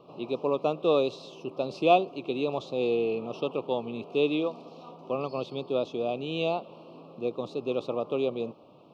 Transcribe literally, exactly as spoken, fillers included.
y que por lo tanto es sustancial y queríamos eh, nosotros como Ministerio ponerlo en conocimiento de la ciudadanía del, del Observatorio Ambiental.